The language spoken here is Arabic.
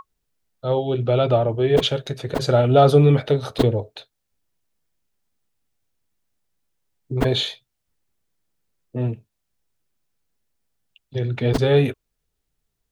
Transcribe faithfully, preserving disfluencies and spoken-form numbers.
أول بلد عربية شاركت في كأس العالم، لا أظن محتاج اختيارات. ماشي. مم. الجزائر.